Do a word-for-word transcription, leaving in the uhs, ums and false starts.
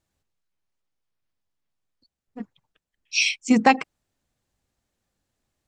Sí está